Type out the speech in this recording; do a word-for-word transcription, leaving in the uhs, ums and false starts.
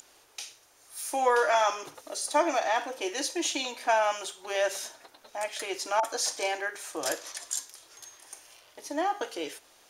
For, um, I was talking about applique, this machine comes with, actually it's not the standard foot, it's an applique.